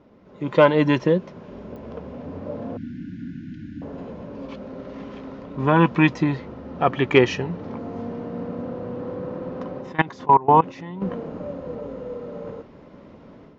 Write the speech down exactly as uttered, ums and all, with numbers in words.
you can edit it. Very pretty application. Thanks for watching.